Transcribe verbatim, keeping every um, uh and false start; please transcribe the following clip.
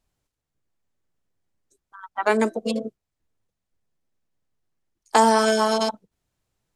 Cara nempuhin, eee